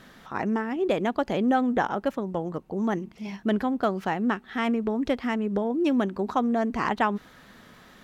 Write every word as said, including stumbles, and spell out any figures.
thoải mái để nó có thể nâng đỡ cái phần bụng ngực của mình. Yeah. Mình không cần phải mặc hai mươi bốn trên hai mươi bốn nhưng mình cũng không nên thả rong.